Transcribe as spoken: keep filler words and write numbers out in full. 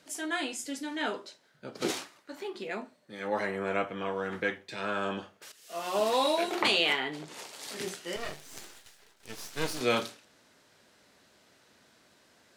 It's so nice. There's no note. Oh, but, but thank you. Yeah, we're hanging that up in my room big time. Oh, man. What is this? It's, this is a